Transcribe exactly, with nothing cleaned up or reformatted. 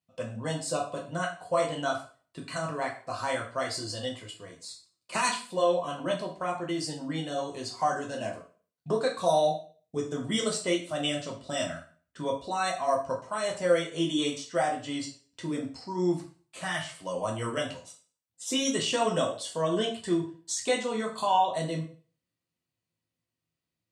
and rinse up, but not quite enough to counteract the higher prices and interest rates. Cash flow on rental properties in Reno is harder than ever. Book a call with the Real Estate Financial Planner to apply our proprietary eighty-eight strategies to improve cash flow on your rentals. See the show notes for a link to schedule your call and improve